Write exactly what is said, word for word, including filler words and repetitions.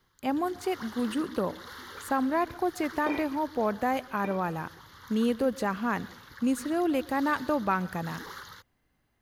ᱮᱢᱚᱱᱪᱮᱫ ᱜᱩᱡᱩᱜ ᱫᱚ ᱥᱚᱢᱨᱟᱴ ᱠᱚ ᱪᱮᱛᱟᱱ ᱨᱮᱦᱚᱸ ᱯᱚᱨᱫᱟᱭ ᱟᱨᱣᱟᱞᱟ ᱾ ᱱᱤᱭᱟᱹ ᱫᱚ ᱡᱟᱦᱟᱱ ᱱᱤᱥᱲᱟᱹᱣ ᱞᱮᱠᱟᱱᱟᱜ ᱫᱚ ᱵᱟᱝ ᱠᱟᱱᱟ ᱾